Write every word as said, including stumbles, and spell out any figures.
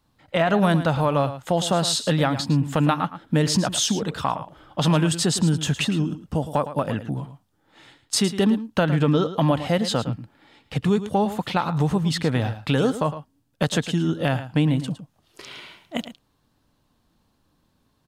Erdogan, der holder forsvarsalliancen for nar med alle sine absurde krav, og som har lyst til at smide Tyrkiet ud på røv og albuer. Til dem, der lytter med og måtte have det sådan, kan du ikke prøve at forklare, hvorfor vi skal være glade for, at Tyrkiet er med i NATO?